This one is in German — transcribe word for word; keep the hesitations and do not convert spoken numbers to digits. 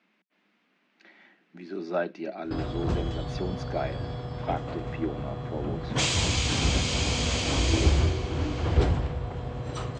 Wieso seid ihr alle so sensationsgeil? Fragte Fiona vorwurfsvoll.